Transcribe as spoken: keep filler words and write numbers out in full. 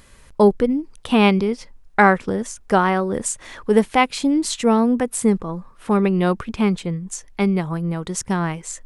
Open, candid, artless, guileless, with affection strong but simple, forming no pretensions and knowing no disguise.